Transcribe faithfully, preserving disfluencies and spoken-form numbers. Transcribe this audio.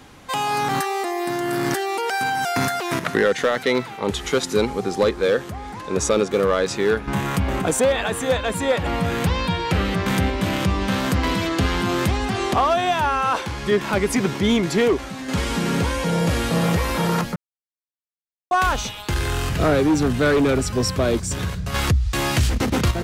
We are tracking onto Tristan with his light there, and the sun is going to rise here. I see it, I see it, I see it! Oh yeah! Dude, I can see the beam too. Flash! Alright, these are very noticeable spikes.